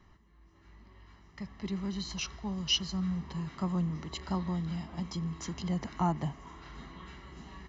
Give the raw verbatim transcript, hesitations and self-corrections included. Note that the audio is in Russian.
как переводится школа шизанутая кого нибудь колония одиннадцать лет ада